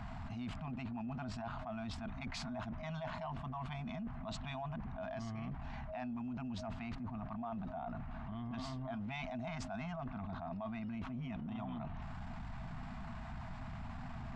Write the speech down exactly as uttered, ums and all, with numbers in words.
heeft toen tegen mijn moeder gezegd van luister, ik leg een inleggeld voor Dolfijn in, dat was tweehonderd uh, S G, mm-hmm. en mijn moeder moest dan vijftien gulden per maand betalen. Mm-hmm. Dus, en, wij, en hij is naar Nederland teruggegaan, maar wij bleven hier, de jongeren.